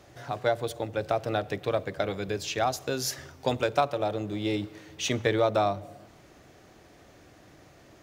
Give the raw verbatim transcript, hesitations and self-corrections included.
Apoi a fost completată în arhitectura pe care o vedeți și astăzi, completată la rândul ei și în perioada